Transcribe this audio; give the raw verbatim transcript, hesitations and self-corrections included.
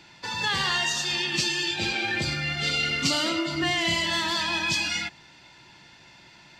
kasih.